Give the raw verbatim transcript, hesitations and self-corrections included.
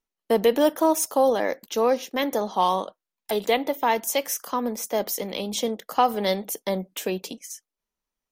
The biblical scholar George Mendenhall identified six common steps in ancient covenants and treaties.